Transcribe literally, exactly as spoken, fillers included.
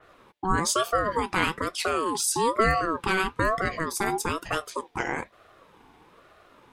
黃師傅去大埔村，小家母隔離幫個後生仔睇鐵打。